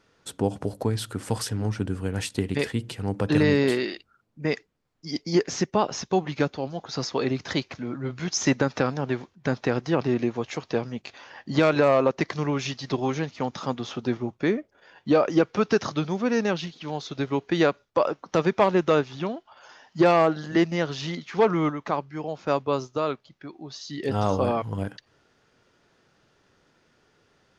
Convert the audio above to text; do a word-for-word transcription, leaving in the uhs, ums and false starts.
sport, pourquoi est-ce que forcément je devrais l'acheter Mais électrique et non pas thermique? les, mais y- y- c'est pas, c'est pas obligatoirement que ça soit électrique. Le, le but, c'est d'interdire les, vo- d'interdire les, les voitures thermiques. Il y a la, la technologie d'hydrogène qui est en train de se développer. Il y a, il y a peut-être de nouvelles énergies qui vont se développer. Il y a pas, t'avais parlé d'avion. Il y a l'énergie. Tu vois, le, le carburant fait à base d'algues qui peut aussi Ah être, ouais, euh, ouais.